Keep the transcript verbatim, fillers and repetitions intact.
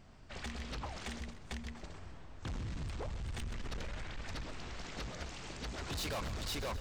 위치각 위치각